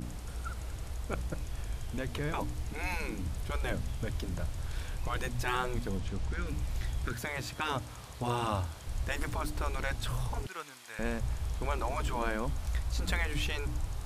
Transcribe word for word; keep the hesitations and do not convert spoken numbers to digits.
맥혀요? 음 좋네요. 맥힌다. 골대짱 적어주셨고요. 박상혜씨가 와 데이비 포스터 노래 처음 들었는데 정말 너무 좋아요. 신청해주신